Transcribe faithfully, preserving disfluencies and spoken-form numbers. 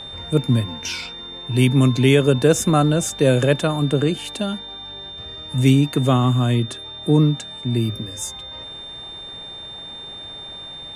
wird Mensch. Leben und Lehre des Mannes, der Retter und Richter, Weg, Wahrheit und Leben ist.